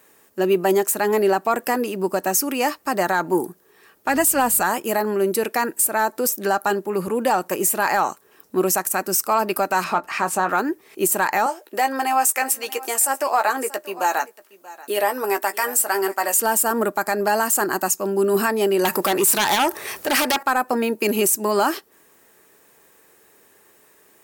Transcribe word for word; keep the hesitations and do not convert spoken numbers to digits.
Lebih banyak serangan dilaporkan di ibu kota Suriah pada Rabu. Pada Selasa, Iran meluncurkan seratus delapan puluh rudal ke Israel, merusak satu sekolah di kota Hod Hasaron, Israel, dan menewaskan sedikitnya satu orang di tepi barat. Iran mengatakan serangan pada Selasa merupakan balasan atas pembunuhan yang dilakukan Israel terhadap para pemimpin Hizbullah